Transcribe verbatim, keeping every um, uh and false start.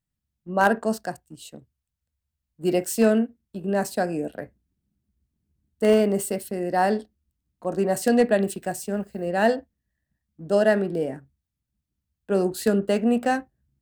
Marcos Castillo. Dirección: Ignacio Aguirre. T N C Federal, Coordinación de Planificación General, Dora Milea. Producción técnica,